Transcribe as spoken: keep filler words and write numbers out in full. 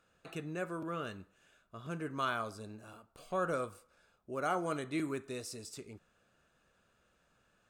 I could never run one hundred miles, and uh, part of what I want to do with this is to